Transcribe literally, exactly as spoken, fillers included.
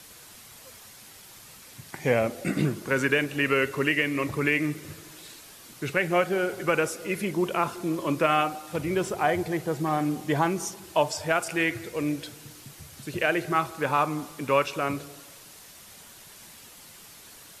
Herr Präsident, liebe Kolleginnen und Kollegen! Wir sprechen heute über das E F I-Gutachten, und da verdient es eigentlich, dass man die Hand aufs Herz legt und sich ehrlich macht. Wir haben in Deutschland